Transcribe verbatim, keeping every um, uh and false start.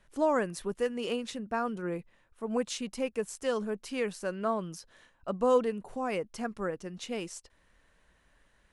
Florence, within the ancient boundary, from which she taketh still her tierce and nuns, abode in quiet, temperate, and chaste.